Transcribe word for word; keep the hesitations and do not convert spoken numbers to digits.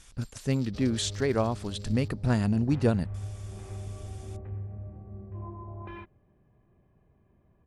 But the thing to do straight off was to make a plan, and we done it.